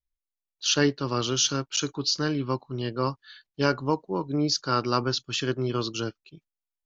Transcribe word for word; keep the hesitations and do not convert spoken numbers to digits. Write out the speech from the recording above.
"Trzej towarzysze przykucnęli wokół niego, jak wokół ogniska dla bezpośredniej rozgrzewki."